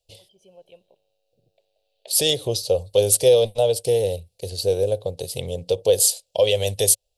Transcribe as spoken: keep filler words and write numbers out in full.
muchísimo tiempo. Sí, justo. Pues es que una vez que, que sucede el acontecimiento, pues obviamente sí.